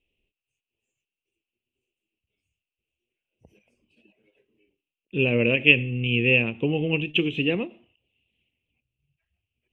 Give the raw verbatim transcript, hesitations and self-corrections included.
La verdad que ni idea. ¿Cómo, cómo has dicho que se llama?